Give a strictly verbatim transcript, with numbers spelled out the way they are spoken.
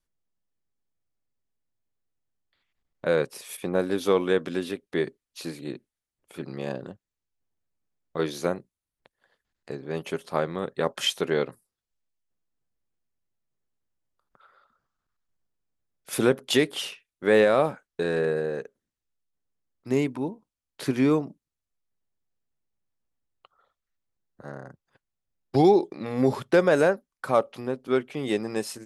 Evet, finali zorlayabilecek bir çizgi film yani. O yüzden Adventure Time'ı yapıştırıyorum. Flapjack veya eee ney bu? Trio. Ha. Bu muhtemelen Cartoon Network'ün yeni nesil